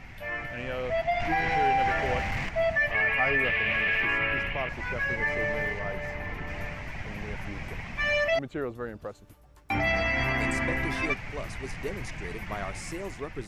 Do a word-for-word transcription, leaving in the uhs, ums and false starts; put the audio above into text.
Any uh, material never caught, uh, highly recommend it. This, this product is definitely going to save many lives in the near future. The material is very impressive. Inspector Shield Plus was demonstrated by our sales representative.